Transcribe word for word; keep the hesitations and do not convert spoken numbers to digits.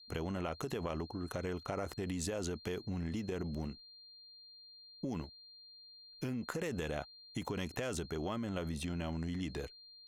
împreună la câteva lucruri care îl caracterizează pe un lider bun. unu. Încrederea îi conectează pe oameni la viziunea unui lider.